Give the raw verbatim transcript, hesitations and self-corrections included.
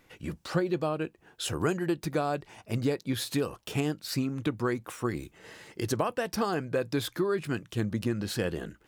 You've prayed about it, surrendered it to God, and yet you still can't seem to break free. It's about that time that discouragement can begin to set in.